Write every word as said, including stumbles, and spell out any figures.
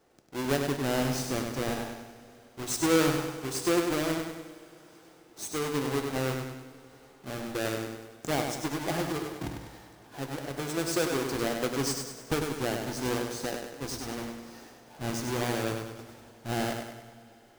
We recognize that uh, we're still we're still growing, still going to work hard, and uh, yeah, it's, I have to, I have, there's no segue to that, but this perfect guy, he's a little upset this morning, as we all are. Uh,